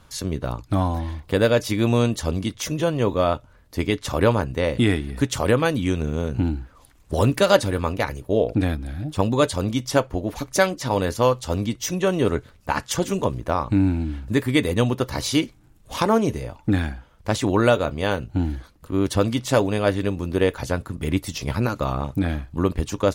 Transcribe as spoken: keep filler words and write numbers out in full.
씁니다. 어. 게다가 지금은 전기 충전료가 되게 저렴한데 예, 예. 그 저렴한 이유는 음. 원가가 저렴한 게 아니고 네네. 정부가 전기차 보급 확장 차원에서 전기 충전료를 낮춰준 겁니다. 음. 근데 그게 내년부터 다시 환원이 돼요. 네. 다시 올라가면 음. 그 전기차 운행하시는 분들의 가장 큰 메리트 중에 하나가 네. 물론 배출가스